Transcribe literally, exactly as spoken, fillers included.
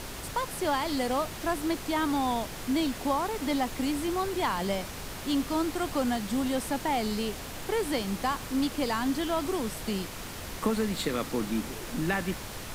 Spazio Ellero trasmettiamo nel cuore della crisi mondiale. Incontro con Giulio Sapelli. Presenta Michelangelo Agrusti. Cosa diceva Paul Guy? La differenza